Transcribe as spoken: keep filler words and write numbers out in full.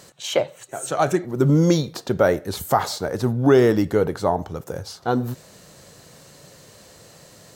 shifts. Yeah, so I think the meat debate is fascinating. It's a really good example of this. And